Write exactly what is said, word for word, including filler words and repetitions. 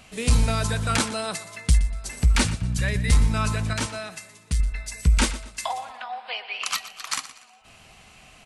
Ding na jatan na, kay ding na jatan na. Oh no, baby.